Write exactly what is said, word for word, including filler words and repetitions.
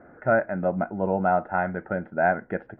cut and the little amount of time they put into that gets to